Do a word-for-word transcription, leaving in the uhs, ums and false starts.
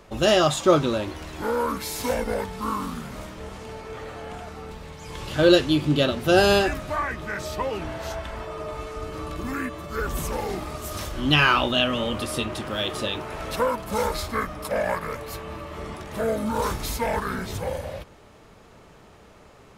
They are struggling. Kolek, you can get up there. Now they're all disintegrating.